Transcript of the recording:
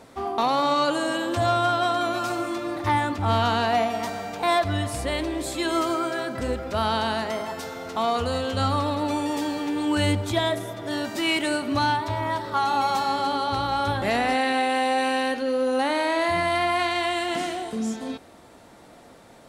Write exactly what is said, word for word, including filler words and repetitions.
All alone am I ever since your goodbye. All alone with just the beat of my heart. At last